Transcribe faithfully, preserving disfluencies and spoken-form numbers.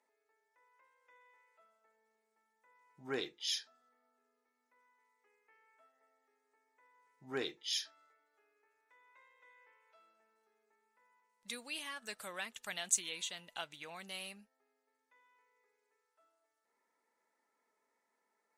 ridge, ridge. Do we have the correct pronunciation of your name?